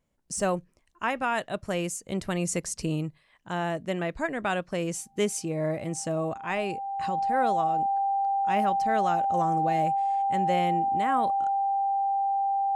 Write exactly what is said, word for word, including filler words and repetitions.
So I bought a place in twenty sixteen. Uh, then my partner bought a place this year. And so I helped her along. I helped her a lot along the way. And then now